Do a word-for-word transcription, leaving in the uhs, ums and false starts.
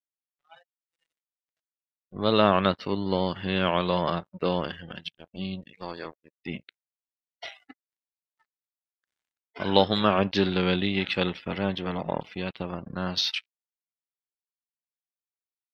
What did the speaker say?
ولعنة الله على أعدائهم أجمعين إلى يوم الدين. اللهم عجل لوليك الفرج والعافية والنصر.